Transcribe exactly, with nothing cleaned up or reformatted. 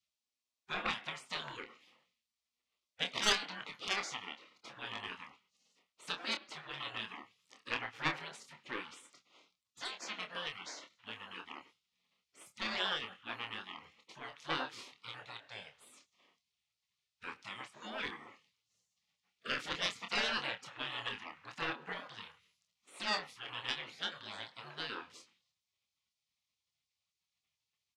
but understood. They kinder and passionate to one another, submit to one another, out of reverence for Christ, teach and admonish one another, spur on one another toward love and good deeds. But there's more. Offer hospitality to one another without grumbling. Serve one another humbly in love.